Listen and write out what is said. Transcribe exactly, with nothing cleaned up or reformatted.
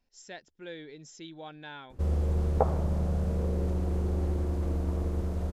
Set blue in C one now.